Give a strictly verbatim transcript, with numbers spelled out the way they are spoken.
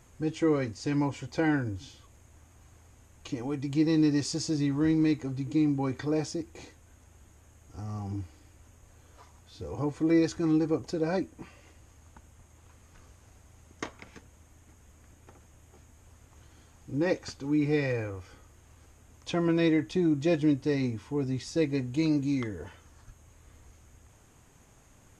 Metroid Samus Returns. Can't wait to get into this. This is a remake of the Game Boy Classic. Um, so hopefully it's going to live up to the hype. Next we have Terminator two Judgment Day for the Sega Game Gear.